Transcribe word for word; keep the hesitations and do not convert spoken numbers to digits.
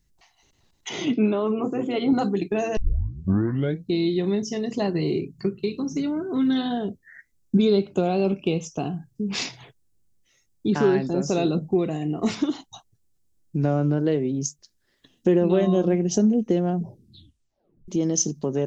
No, no sé si hay una película de la que yo menciono, es la de, creo que, ¿cómo se llama? Una directora de orquesta y su Ah, descenso a la entonces, locura, ¿no? no, no la he visto. Pero bueno, No, regresando al tema, tienes el poder